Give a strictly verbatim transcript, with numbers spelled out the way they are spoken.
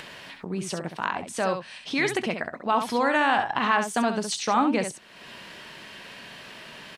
recertified. So here's the kicker. While Florida has some of the strongest